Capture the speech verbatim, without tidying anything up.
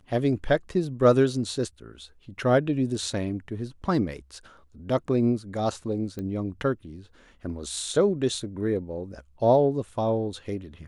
Having pecked his brothers and sisters, he tried to do the same to his playmates, the ducklings, goslings, and young turkeys, and was so disagreeable that all the fowls hated him.